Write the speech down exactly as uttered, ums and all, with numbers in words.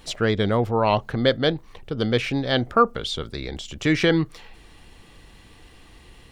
demonstrate an overall commitment to the mission and purpose of the institution.